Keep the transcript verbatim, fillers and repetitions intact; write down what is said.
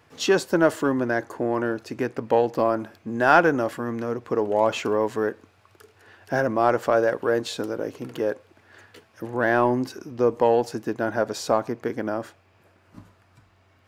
Just enough room in that corner to get the bolt on. Not enough room though to put a washer over it. I had to modify that wrench so that I can get around the bolts. It did not have a socket big enough.